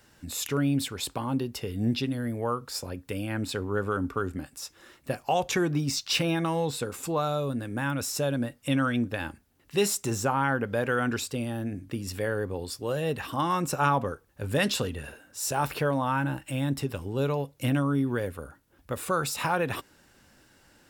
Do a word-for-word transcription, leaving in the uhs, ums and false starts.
And streams responded to engineering works like dams or river improvements that alter these channels, their flow, and the amount of sediment entering them. This desire to better understand these variables led Hans Albert eventually to South Carolina and to the Little Enoree River. But first, how did